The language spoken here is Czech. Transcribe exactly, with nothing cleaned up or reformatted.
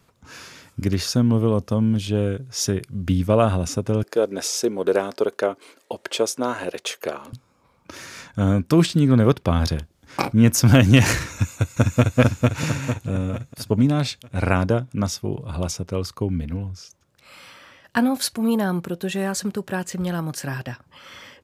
Když jsem mluvil o tom, že jsi bývalá hlasatelka, dnes jsi moderátorka, občasná herečka, to už ti nikdo neodpáře. Nicméně, vzpomínáš ráda na svou hlasatelskou minulost? Ano, vzpomínám, protože já jsem tu práci měla moc ráda.